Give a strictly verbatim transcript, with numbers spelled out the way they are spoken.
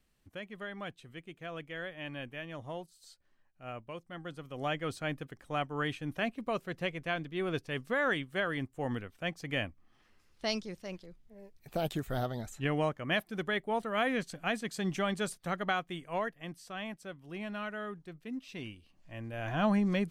Thank you very much, Vicki Caligera and uh, Daniel Holtz, uh, both members of the LIGO Scientific Collaboration. Thank you both for taking time to be with us today. Very, very informative. Thanks again. Thank you. Thank you. Thank you for having us. You're welcome. After the break, Walter Isaacson joins us to talk about the art and science of Leonardo da Vinci and uh, how he made